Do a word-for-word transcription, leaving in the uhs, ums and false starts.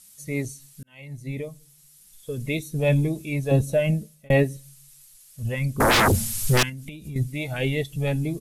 is ninety. So this value is assigned as rank one. ninety is the highest value